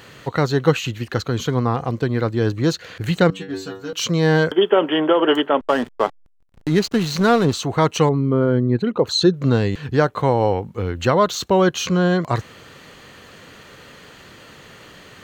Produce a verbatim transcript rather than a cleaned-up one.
okazję gościć Witka Skoniecznego na antenie Radia S B S. Witam Ciebie serdecznie. Witam, dzień dobry, witam Państwa. Jesteś znany słuchaczom nie tylko w Sydney jako działacz społeczny, artysta,